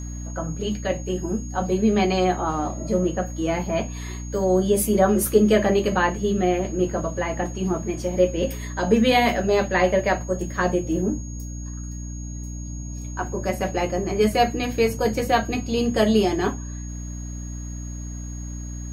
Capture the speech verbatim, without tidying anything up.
Complete करती हूँ। अभी भी मैंने जो मेकअप किया है तो ये सीरम स्किन केयर करने के बाद ही मैं मेकअप अप्लाई करती हूँ अपने चेहरे पे। अभी भी मैं अप्लाई करके आपको दिखा देती हूँ आपको कैसे अप्लाई करना है। जैसे अपने फेस को अच्छे से आपने क्लीन कर लिया ना,